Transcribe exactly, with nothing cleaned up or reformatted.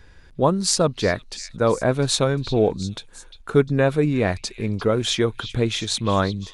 One subject, though ever so important, could never yet engross your capacious mind.